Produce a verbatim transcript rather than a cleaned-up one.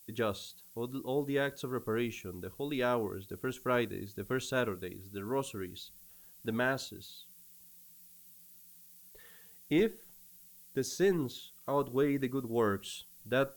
just all the, all the acts of reparation, the holy hours, the first Fridays, the first Saturdays, the rosaries, the masses. If the sins outweigh the good works, that